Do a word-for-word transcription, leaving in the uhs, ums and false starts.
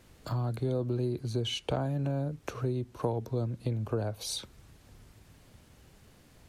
Arguably the Steiner tree problem in graphs.